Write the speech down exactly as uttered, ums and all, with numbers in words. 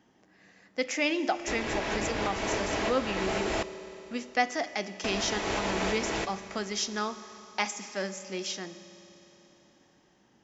The training doctrine for prison officers will be reviewed, with better education on the risk of positional asphyxiation.